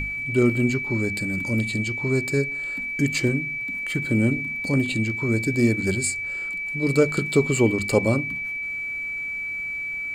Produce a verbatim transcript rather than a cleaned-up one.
dördüncü kuvvetinin on ikinci kuvveti, üçün küpünün on ikinci kuvveti diyebiliriz. Burada kırk dokuz olur taban.